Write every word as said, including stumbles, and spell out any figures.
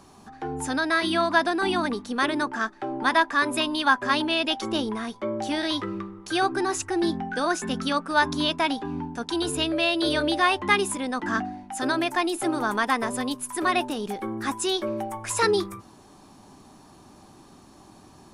その内容がどのように決まるのかまだ完全には解明できていない。きゅうい、記憶の仕組み。どうして記憶は消えたり時に鮮明によみがえったりするのか、そのメカニズムはまだ謎に包まれている。はちい、くしゃみ。